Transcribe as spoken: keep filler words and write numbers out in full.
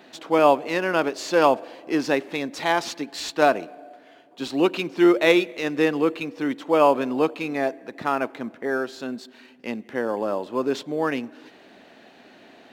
twelve in and of itself is a fantastic study. Just looking through eight and then looking through twelve and looking at the kind of comparisons and parallels. Well, this morning